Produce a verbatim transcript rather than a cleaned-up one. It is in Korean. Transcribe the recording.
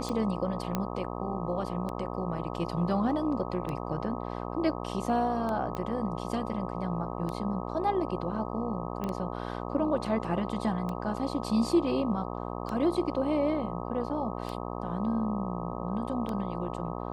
실은 이거는 잘못됐고 뭐가 잘못됐고 막 이렇게 정정하는 것들도 있거든. 근데 기사들은 기자들은 그냥 막 요즘은 퍼날르기도 하고 그래서 그런 걸 잘 다뤄주지 않으니까 사실 진실이 막 가려지기도 해. 그래서 나는 어느 정도는 이걸 좀